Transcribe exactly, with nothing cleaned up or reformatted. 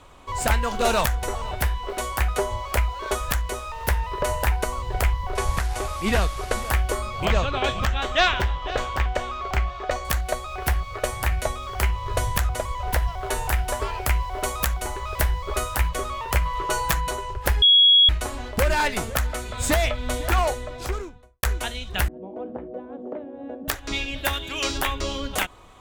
صندوق دارو میلاد میلاد برو علی سه دو شروع